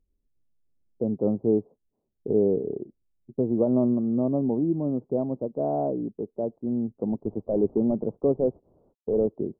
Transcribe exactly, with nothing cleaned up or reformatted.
Entonces, eh, pues igual no, no, no nos movimos, nos quedamos acá y pues cada quien como que se estableció en otras cosas, pero que